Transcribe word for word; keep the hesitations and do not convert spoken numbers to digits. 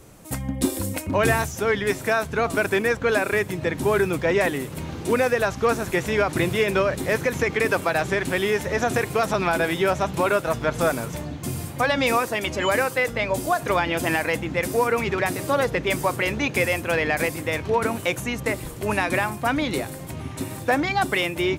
Hola, soy Luis Castro, pertenezco a la red Interquorum Ucayali. Una de las cosas que sigo aprendiendo es que el secreto para ser feliz es hacer cosas maravillosas por otras personas. Hola amigos, soy Michel Guarote, tengo cuatro años en la red Interquorum y durante todo este tiempo aprendí que dentro de la red Interquorum existe una gran familia. También aprendí